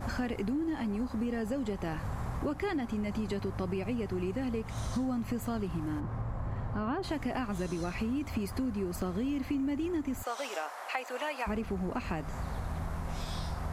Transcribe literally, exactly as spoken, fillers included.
آخر دون أن يخبر زوجته، وكانت النتيجة الطبيعية لذلك هو انفصالهما. عاش كأعزب وحيد في استوديو صغير في المدينة الصغيرة حيث لا يعرفه أحد.